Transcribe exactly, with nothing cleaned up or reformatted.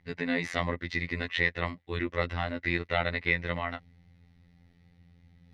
ത്തിനായി സമർപ്പിച്ചിരിക്കുന്ന ക്ഷേത്രം ഒരു പ്രധാന തീർത്ഥാടന കേന്ദ്രമാണ്.